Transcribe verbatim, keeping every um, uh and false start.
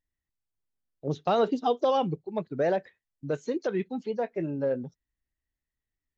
وسبحان الله في صحاب طبعا بتكون مكتوبه لك، بس انت بيكون في ايدك ال-